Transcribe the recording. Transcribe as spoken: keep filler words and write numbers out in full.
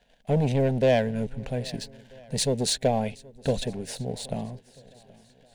Only here and there in open places they saw the sky dotted with small stars.